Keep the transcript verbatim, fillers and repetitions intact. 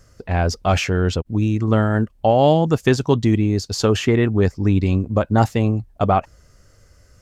As ushers, we learn all the physical duties associated with leading, but nothing about